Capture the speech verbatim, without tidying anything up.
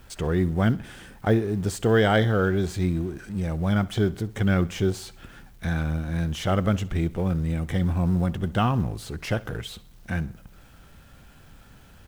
story. He went, I, the story I heard is he, you know, went up to the Kenosha uh, and shot a bunch of people and, you know, came home and went to McDonald's or Checkers. And